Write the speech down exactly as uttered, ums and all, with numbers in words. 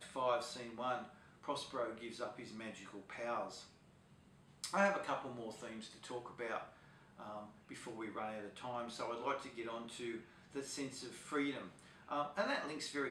five, scene one, Prospero gives up his magical powers. I have a couple more themes to talk about um, before we run out of time, so I'd like to get on to the sense of freedom. Uh, and that links very